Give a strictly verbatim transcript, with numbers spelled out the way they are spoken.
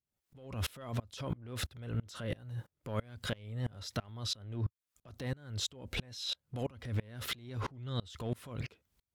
Hvor der før var tom luft mellem træerne, bøjer grene og stammer sig nu og danner en stor plads, hvor der kan være flere hundrede skovfolk.